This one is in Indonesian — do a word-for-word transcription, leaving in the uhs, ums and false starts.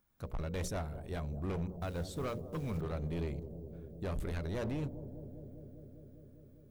kepala desa yang belum ada surat pengunduran diri. Yafri Haryadi,